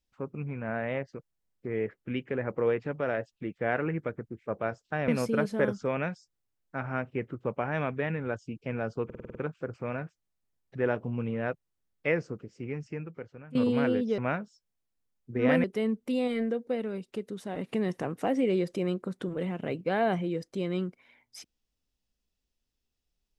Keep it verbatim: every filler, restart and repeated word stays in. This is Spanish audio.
nosotros ni nada de eso, que explique, les aprovecha para explicarles y para que tus papás, además, en Pues sí, o otras sea, personas, ajá, que tus papás además vean en las, en las otras personas de la comunidad eso, que siguen siendo personas sí, normales, yo, más bueno, vean, yo te entiendo, pero es que tú sabes que no es tan fácil. Ellos tienen costumbres arraigadas, ellos tienen